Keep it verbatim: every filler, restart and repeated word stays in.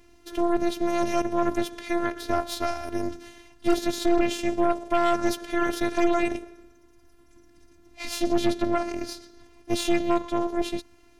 story this man had one of his parents outside, and just as soon as she walked by, this parent said, "Hey, lady." And she was just amazed. And she looked over and she